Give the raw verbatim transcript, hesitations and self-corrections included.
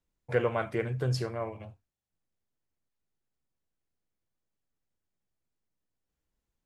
que lo mantiene en tensión a uno.